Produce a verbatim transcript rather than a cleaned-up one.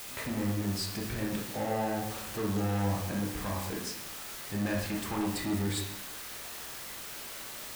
commandments depend all the law and the prophets. In Matthew twenty-two, verse